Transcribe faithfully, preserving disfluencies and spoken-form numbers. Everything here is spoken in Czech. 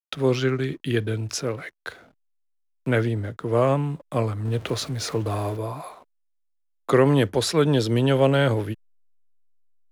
tvořili jeden celek. Nevím jak vám, ale mně to smysl dává. Kromě posledně zmiňovaného